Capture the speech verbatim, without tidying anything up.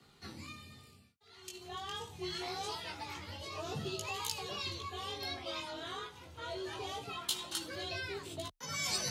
Rofika, Rofika membawa Aisyah sama Ija itu sudah